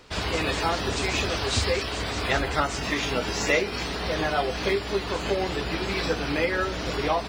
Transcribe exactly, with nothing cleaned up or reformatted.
in the Constitution of the state and the Constitution of the state, and that I will faithfully perform the duties of the mayor of the office